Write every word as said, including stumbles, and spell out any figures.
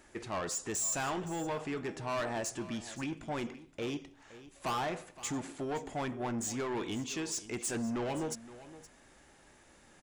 guitars. The sound hole of your guitar has to be three point eight five to four point one zero inches. It's a normal